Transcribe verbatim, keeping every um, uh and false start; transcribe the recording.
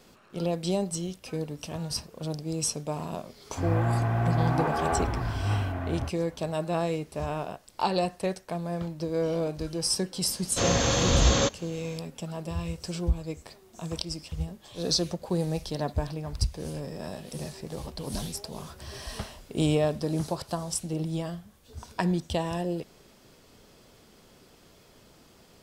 Il a bien dit que l'Ukraine aujourd'hui se bat pour le monde démocratique et que le Canada est à, à la tête quand même de, de, de ceux qui soutiennent que le Canada est toujours avec, avec les Ukrainiens. J'ai beaucoup aimé qu'il a parlé un petit peu, euh, il a fait le retour dans l'histoire et euh, de l'importance des liens amicaux.